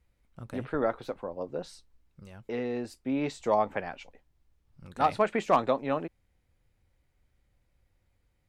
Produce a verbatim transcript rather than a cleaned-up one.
Okay. Your prerequisite for all of this yeah. is be strong financially. Okay. Not so much be strong. Don't you don't need